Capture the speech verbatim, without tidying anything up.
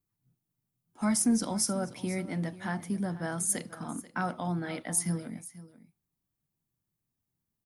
Parsons also appeared in the Patti LaBelle sitcom "Out All Night" as Hilary.